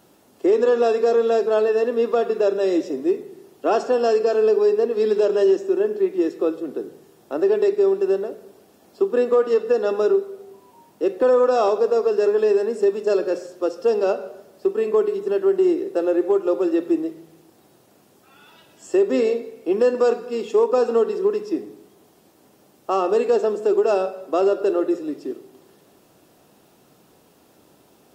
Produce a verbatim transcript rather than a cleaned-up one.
కేంద్రంలో అధికారంలోకి రాలేదని మీ పార్టీ ధర్నా చేసింది, రాష్ట్రంలో అధికారంలోకి పోయిందని వీళ్ళు ధర్నా చేస్తున్నారని ట్రీట్ చేసుకోవాల్సి ఉంటుంది. అందుకంటే ఎక్కువ ఉంటుందన్నా. సుప్రీంకోర్టు చెప్తే నమ్మరు. ఎక్కడ కూడా అవకతవకలు జరగలేదని సెబీ చాలా స్పష్టంగా సుప్రీంకోర్టుకి ఇచ్చినటువంటి తన రిపోర్ట్ లోపల చెప్పింది. సెబీ హిండెన్బర్గ్ కి షోకాజ్ నోటీస్ కూడా ఇచ్చింది. ఆ అమెరికా సంస్థ కూడా బాజాప్తా నోటీసులు ఇచ్చారు.